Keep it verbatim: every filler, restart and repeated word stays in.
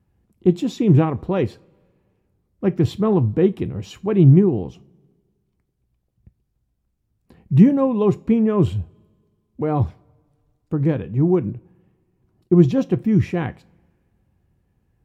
It just seems out of place, like the smell of bacon or sweaty mules. Do you know Los Pinos? Well, forget it. You wouldn't. It was just a few shacks.